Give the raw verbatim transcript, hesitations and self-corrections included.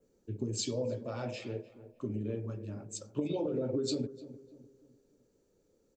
e coesione, pace, con l'uguaglianza. Promuovere la coesione